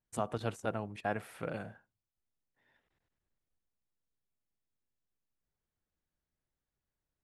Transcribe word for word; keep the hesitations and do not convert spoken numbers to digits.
تسعتاشر سنة ومش عارف آه،